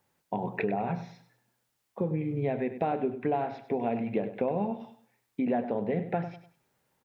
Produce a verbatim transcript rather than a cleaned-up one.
En classe, comme il n'y avait pas de place pour Alligator, il attendait patiemment.